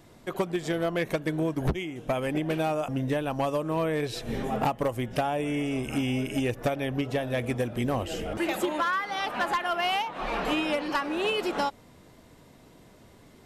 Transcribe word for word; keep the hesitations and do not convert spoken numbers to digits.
Les condicionaments que han tingut avui per venir a menjar en la moda no és aprofitar i, i, i estar en el mig any aquí del Pinós. El principal és passar-ho bé i els amics i tot.